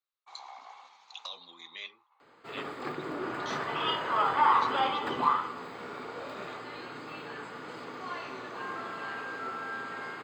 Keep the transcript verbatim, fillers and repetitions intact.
El moviment